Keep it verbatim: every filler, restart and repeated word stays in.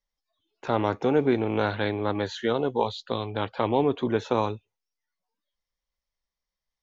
تمدن بین النهرین و مصریان باستان در تمام طول سال